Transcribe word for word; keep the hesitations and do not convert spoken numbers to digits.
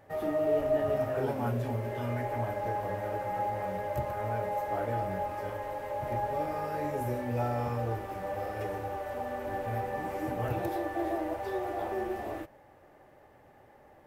മക്കളെ വാങ്ങിച്ചു കൊടുക്കാനൊക്കെ മാറ്റി പാടി വന്നിട്ട്